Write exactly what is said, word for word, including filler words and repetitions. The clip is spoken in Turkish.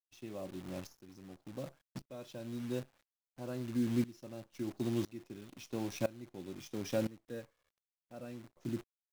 bir şey vardı üniversite bizim okulda. İlkbahar şenliğinde herhangi bir ünlü bir sanatçı okulumuz getirir. İşte o şenlik olur. İşte o şenlikte herhangi bir kulüp